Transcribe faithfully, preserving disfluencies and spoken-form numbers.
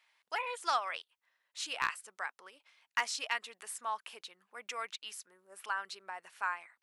"Where's Laurie?" she asked abruptly, as she entered the small kitchen where George Eastman was lounging by the fire.